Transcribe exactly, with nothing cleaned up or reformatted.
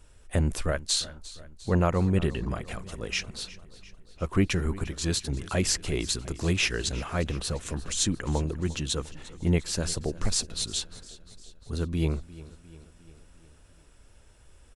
and threats were not omitted in my calculations. A creature who could exist in the ice caves of the glaciers and hide himself from pursuit among the ridges of inaccessible precipices was a being